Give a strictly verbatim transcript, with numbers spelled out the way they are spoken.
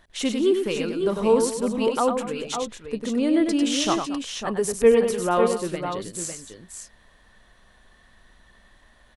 Should he fail, the host would be outraged, the community shocked, and the spirits roused to vengeance.